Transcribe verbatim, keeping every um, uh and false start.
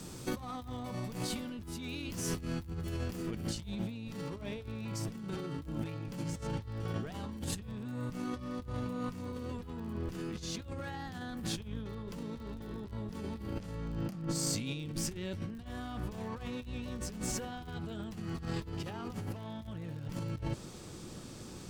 opportunities for T V breaks and movies. Round two, sure round two. Seems it never rains in Southern California.